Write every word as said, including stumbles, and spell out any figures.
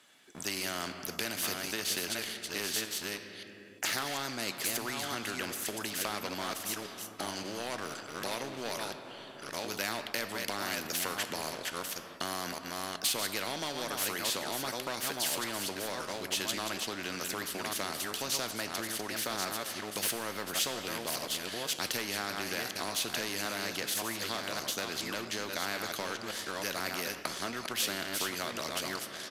the um, the benefit of this is is how I make three hundred forty-five a month on water, bottled water, without ever buying the first bottle. Um, uh, so I get all my water free, so all my profits free on the water, which is not included in the three forty-five. Plus I've made three forty-five before I've ever sold any bottles. I tell you how I do that. I also tell you how I get free hot dogs. That is no joke. I have a cart that I get one hundred percent free hot dogs on.